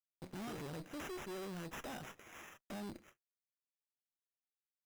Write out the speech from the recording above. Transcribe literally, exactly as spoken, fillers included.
technology. Like, this is really hard stuff. And